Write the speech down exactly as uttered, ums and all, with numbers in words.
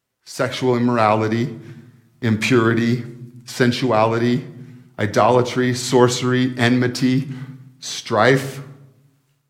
sexual immorality, impurity, sensuality, idolatry, sorcery, enmity, strife,